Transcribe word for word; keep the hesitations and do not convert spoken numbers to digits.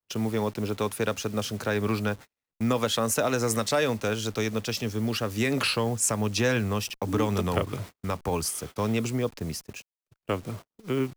czy mówią o tym, że to otwiera przed naszym krajem różne nowe szanse, ale zaznaczają też, że to jednocześnie wymusza większą samodzielność obronną na Polsce. To nie brzmi optymistycznie. Prawda.